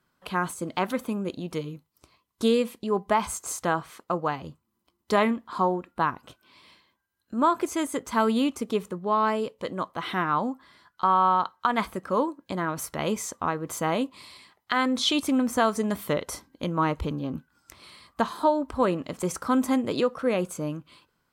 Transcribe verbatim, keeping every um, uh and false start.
Cast in everything that you do. Give your best stuff away. Don't hold back. Marketers that tell you to give the why but not the how are unethical in our space, I would say, and shooting themselves in the foot, in my opinion. The whole point of this content that you're creating